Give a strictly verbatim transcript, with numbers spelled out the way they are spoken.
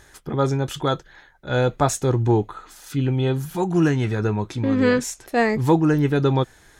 wprowadza na przykład e, Pastor Bóg w filmie w ogóle nie wiadomo kim on mm-hmm, jest. Tak. W ogóle nie wiadomo